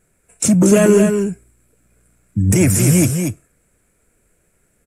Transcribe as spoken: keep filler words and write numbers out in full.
qui bral dévié